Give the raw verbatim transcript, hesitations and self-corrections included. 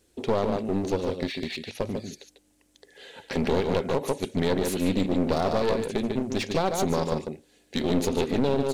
Autoren unserer Geschichte vermisst. Ein deutender Kopf wird mehr Befriedigung dabei empfinden, sich klarzumachen, wie unsere inneren